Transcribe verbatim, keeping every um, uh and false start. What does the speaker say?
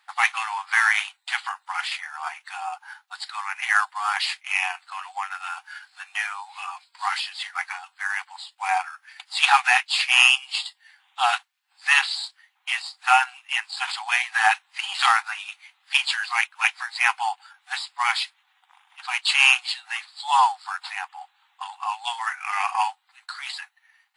I might go to a very different brush here, like uh, let's go to an airbrush and go to one of the, the new uh, brushes here, like a variable splatter. See how that changed? Uh, this is done in such a way that these are the features, like, like for example, this brush, if I change the flow, for example, I'll, I'll lower it, or I'll increase it.